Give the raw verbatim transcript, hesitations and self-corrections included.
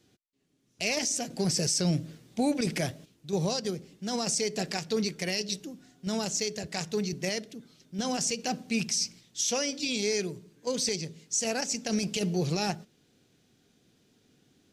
Essa concessão pública do Rodway não aceita cartão de crédito, não aceita cartão de débito, não aceita Pix, só em dinheiro. Ou seja, será se também quer burlar